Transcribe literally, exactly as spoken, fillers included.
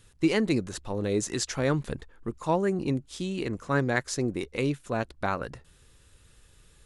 The ending of this polonaise is triumphant, recalling in key and climaxing the A-flat ballad.